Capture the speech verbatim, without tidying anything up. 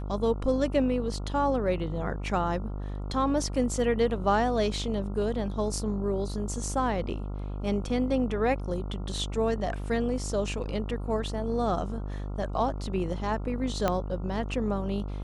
Although polygamy was tolerated in our tribe, Thomas considered it a violation of good and wholesome rules in society, intending directly to destroy that friendly social intercourse and love that ought to be the happy result of matrimony